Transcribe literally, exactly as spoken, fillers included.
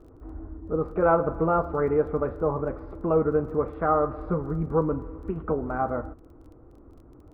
Let us get out of the blast radius where they still haven't exploded into a shower of cerebrum and fecal matter.